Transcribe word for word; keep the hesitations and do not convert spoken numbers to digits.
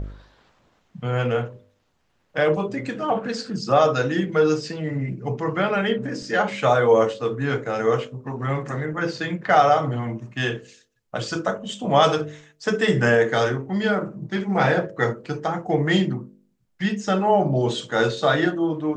É, né? É, eu vou ter que dar uma pesquisada ali, mas assim, o problema não é nem se achar, eu acho, sabia, cara? Eu acho que o problema para mim vai ser encarar mesmo, porque acho que você está acostumado. Você tem ideia, cara? Eu comia. Teve uma época que eu tava comendo pizza no almoço, cara. Eu saía do, do